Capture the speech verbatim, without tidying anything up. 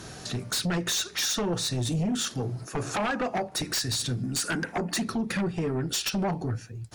makes such sources useful for fiber optic systems and optical coherence tomography.